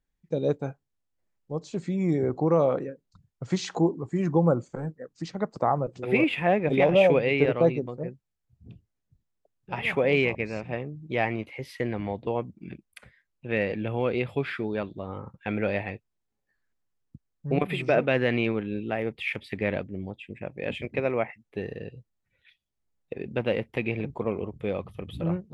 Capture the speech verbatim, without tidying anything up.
ثلاثة. ماتش فيه كرة يعني، مفيش كو... مفيش جمل، فاهم يعني، مفيش حاجة بتتعمل هو مفيش حاجة، في اللعيبة عشوائية بترتجل، رهيبة فاهم. كده. لا حاجة عشوائية صعبة كده، الصراحة. فاهم؟ يعني تحس ان الموضوع ب- اللي هو ايه، خشوا يلا اعملوا اي حاجة. مم، ومفيش بقى بالظبط. بدني، واللعيبة بتشرب سجاير قبل الماتش مش عارف ايه، عشان كده الواحد آه، بدأ يتجه للكرة الأوروبية أكتر بصراحة. مم.